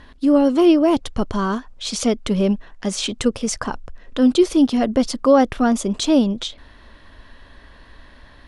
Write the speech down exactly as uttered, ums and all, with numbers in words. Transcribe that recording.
"You are very wet, Papa," she said to him as she took his cup. "Don't you think you had better go at once and change?"